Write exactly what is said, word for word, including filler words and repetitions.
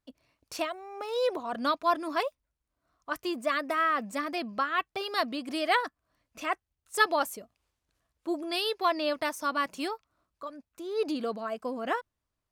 ठ्याम्मै भर नपर्नू है। अस्ति जाँदाजाँदै बाटैमा बिग्रिएर थ्याच्च बस्यो। पुग्नैपर्ने एउटा सभा थियो, कम्ती ढिलो भएको हो र?